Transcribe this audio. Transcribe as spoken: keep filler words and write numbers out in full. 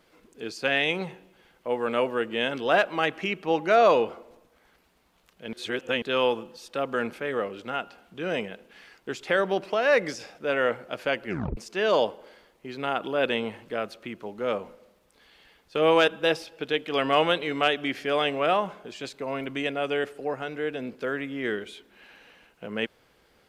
is saying over and over again, let my people go. And still stubborn Pharaoh is not doing it. There's terrible plagues that are affecting him. Still, he's not letting God's people go. So at this particular moment, you might be feeling, well, it's just going to be another four hundred thirty years. And maybe